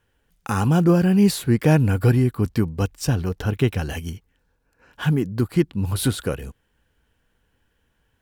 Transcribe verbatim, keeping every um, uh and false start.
आमाद्वारा नै स्वीकार नगरिएको त्यो बच्चा लोथर्केका लागि हामी दुखित महसुस गऱ्यौँ।